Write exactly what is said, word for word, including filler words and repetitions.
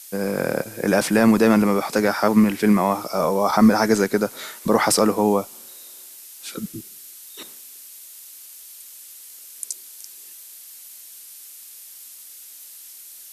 آه، الافلام، ودايما لما بحتاج احمل فيلم او او احمل حاجه زي كده بروح اساله هو. ف...